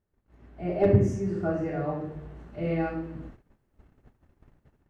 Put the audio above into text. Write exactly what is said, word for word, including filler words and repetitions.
É, é preciso fazer algo. É,